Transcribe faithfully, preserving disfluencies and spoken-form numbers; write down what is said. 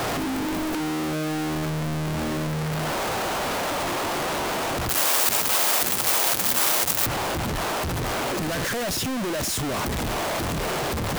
La création de la soie.